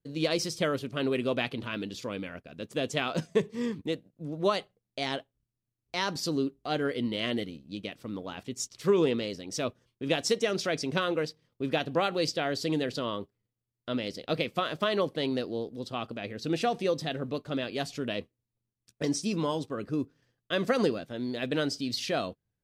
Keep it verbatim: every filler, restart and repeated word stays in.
the ISIS terrorists would find a way to go back in time and destroy America. That's that's how it, what at absolute utter inanity you get from the left. It's truly amazing. So we've got sit-down strikes in Congress. We've got the Broadway stars singing their song. Amazing. Okay, fi- final thing that we'll we'll talk about here. So Michelle Fields had her book come out yesterday, and Steve Malzberg, who I'm friendly with, I'm, I've been on Steve's show,